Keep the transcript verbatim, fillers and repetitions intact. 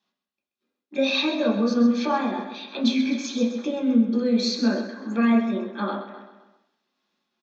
The heather was on fire, and you could see a thin blue smoke rising up.